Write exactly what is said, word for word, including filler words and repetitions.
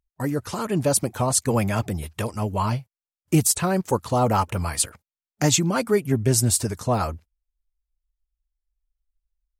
Are your cloud investment costs going up and you don't know why? It's time for Cloud Optimizer. As you migrate your business to the cloud,